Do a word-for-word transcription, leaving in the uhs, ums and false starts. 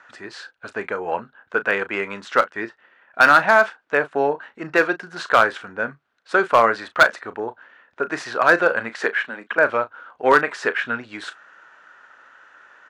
notice, as they go on, that they are being instructed, and I have, therefore, endeavoured to disguise from them, so far as is practicable, that this is either an exceptionally clever or an exceptionally useful